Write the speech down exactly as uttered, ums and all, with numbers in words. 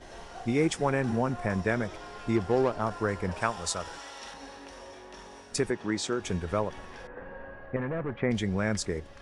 the H one N one pandemic, the Ebola outbreak, and countless other scientific research and development. In an ever-changing landscape,